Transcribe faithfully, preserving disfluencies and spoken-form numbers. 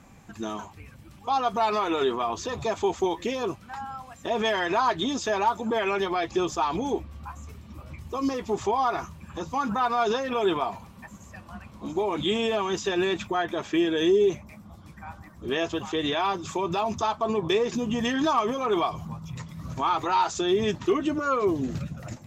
Não. Fala pra nós, Lorival, você que é fofoqueiro? É verdade isso? Será que o Uberlândia vai ter o SAMU? Tô meio por fora. Responde pra nós aí, Lorival. Um bom dia, uma excelente quarta-feira aí. Véspera de feriado. Se for dar um tapa no beijo, não dirige não, viu, Lorival? Um abraço aí, tudo de bom.